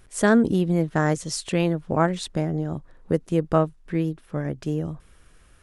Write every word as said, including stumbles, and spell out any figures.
Some even advise a strain of Water Spaniel with the above breed for a deal.